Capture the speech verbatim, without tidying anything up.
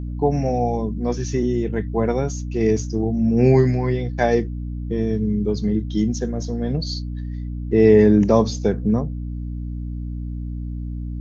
como, no sé si recuerdas que estuvo muy, muy en hype en dos mil quince más o menos, el dubstep, ¿no?